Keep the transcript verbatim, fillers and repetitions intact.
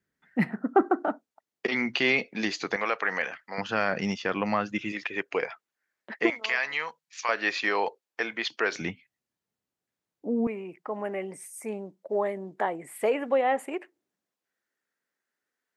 ¿En qué? Listo, tengo la primera. Vamos a iniciar lo más difícil que se pueda. ¿En qué año falleció Elvis Presley? Uy, como en el cincuenta y seis voy a decir.